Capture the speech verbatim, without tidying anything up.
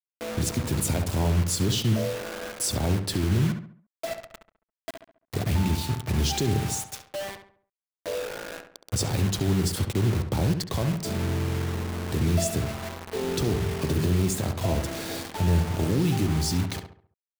Es gibt den Zeitraum zwischen zwei Tönen, der eigentlich eine Stille ist. Also ein Ton ist verklungen und bald kommt der nächste Ton oder der nächste Akkord. Eine ruhige Musik